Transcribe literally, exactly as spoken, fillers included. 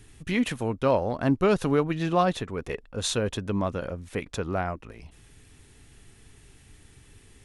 "Beautiful doll, and Bertha will be delighted with it," asserted the mother of Victor loudly.